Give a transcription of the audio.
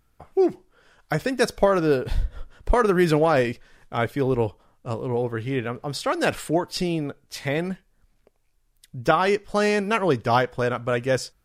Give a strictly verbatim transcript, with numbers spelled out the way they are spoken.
Whew. I think that's part of the part of the reason why I feel a little a little overheated. I'm, I'm starting that fourteen ten diet plan. Not really diet plan, but I guess